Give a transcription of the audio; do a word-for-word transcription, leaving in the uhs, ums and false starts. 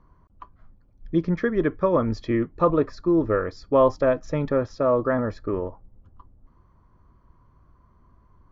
He contributed poems to Public School Verse whilst at Saint Austell Grammar School.